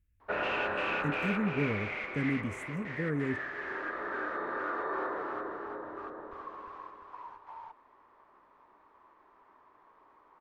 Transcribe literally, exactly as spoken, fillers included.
In every world, there may be slight variations.